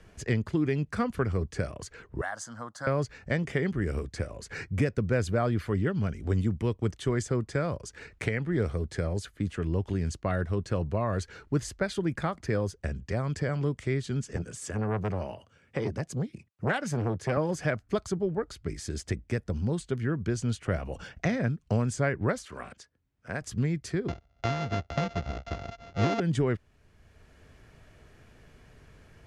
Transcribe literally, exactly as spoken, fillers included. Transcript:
including Comfort Hotels, Radisson Hotels, and Cambria Hotels. Get the best value for your money when you book with Choice Hotels. Cambria Hotels feature locally inspired hotel bars with specialty cocktails and downtown locations in the center of it all. Hey, that's me. Radisson Hotels have flexible workspaces to get the most of your business travel and on-site restaurants. That's me, too. You'll enjoy